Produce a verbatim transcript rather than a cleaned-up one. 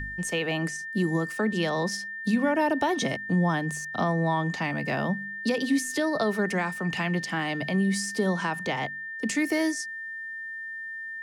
savings, you look for deals, you wrote out a budget once a long time ago, yet you still overdraft from time to time and you still have debt. The truth is,